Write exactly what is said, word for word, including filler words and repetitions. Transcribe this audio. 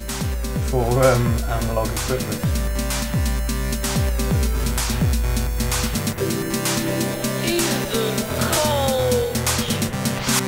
for um, analogue equipment.